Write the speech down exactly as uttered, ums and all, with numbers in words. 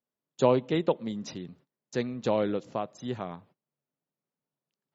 在基督面前正在律法之下。